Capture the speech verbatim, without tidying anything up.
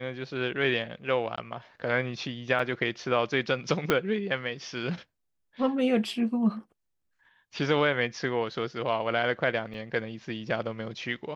那就是瑞典肉丸嘛，可能你去宜家就可以吃到最正宗的瑞典美食。我没有吃过。其实我也没吃过，我说实话，我来了快两年，可能一次宜家都没有去过。